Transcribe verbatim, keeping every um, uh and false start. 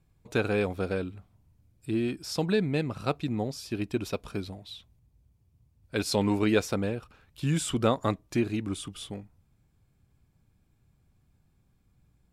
intérêt envers elle, et semblait même rapidement s'irriter de sa présence. Elle s'en ouvrit à sa mère, qui eut soudain un terrible soupçon.